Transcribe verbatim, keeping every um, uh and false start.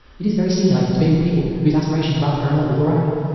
It is very stimulating to be with people whose aspirations are rather parallel with your own.